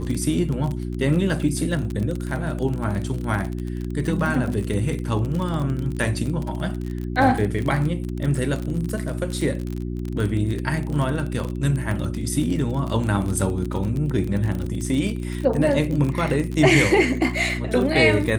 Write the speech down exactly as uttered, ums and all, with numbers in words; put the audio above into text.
Thụy Sĩ đúng không? Thì em nghĩ là Thụy Sĩ là một cái nước khá là ôn hòa, trung hòa. Cái thứ ba là về cái hệ thống um, tài chính của họ ấy, à. về về banh ấy, em thấy là cũng rất là phát triển. Bởi vì ai cũng nói là kiểu ngân hàng ở Thụy Sĩ đúng không? Ông nào mà giàu thì có gửi ngân hàng ở Thụy Sĩ. Đúng Thế nên em cũng muốn qua đấy tìm hiểu một chút về cái